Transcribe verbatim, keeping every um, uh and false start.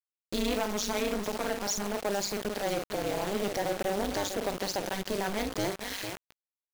y vamos a ir un poco repasando cuál ha sido tu trayectoria, ¿vale? Yo te haré preguntas, tú contesta tranquilamente